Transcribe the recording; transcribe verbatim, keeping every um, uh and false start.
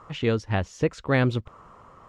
pistachios has six grams of